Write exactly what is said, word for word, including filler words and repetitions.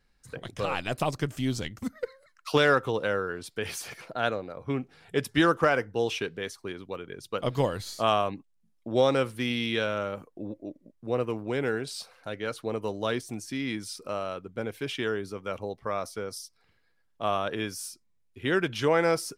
thing. Oh my God, that sounds confusing. Clerical errors, basically. I don't know. Who it's bureaucratic bullshit, basically, is what it is. But of course, um, one of the uh, w- one of the winners, I guess, one of the licensees, uh, the beneficiaries of that whole process, uh, is here to join us